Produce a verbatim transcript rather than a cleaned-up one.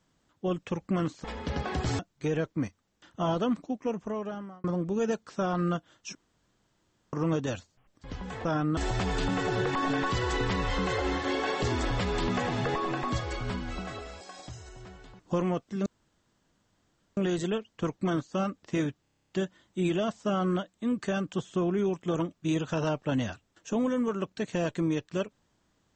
Ol Türkmenistan gerekmi? Adam hukukları programımızın bu gedek kısanını şurun ederiz. Kısanını hormatly dinleyijiler, Türkmenistan Tewitde ýyla sanyny imkan tutsaly ýurtlaryň biri hasaplanýar. Şoň bilen birlikde häkimetler